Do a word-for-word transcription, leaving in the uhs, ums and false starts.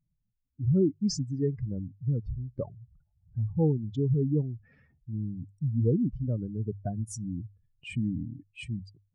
你会一时之间可能没有听懂，然后你就会用你以为你听到的那个单字去去